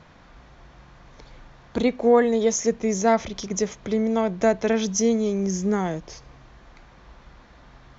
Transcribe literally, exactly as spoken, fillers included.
прикольно если ты из африки где в племенах даты рождения не знают